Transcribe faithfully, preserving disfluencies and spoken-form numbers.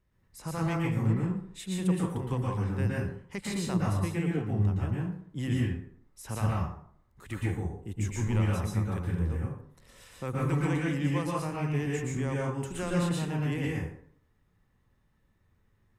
사람의 경우에는 심리적 고통과 관련된 핵심 단어 세 개를 뽑는다면 일, 사랑, 그리고 이 죽음이라는 생각이 드는데요. 그런데 우리가 일과 사랑에 대해 준비하고 투자하는 시간에 비해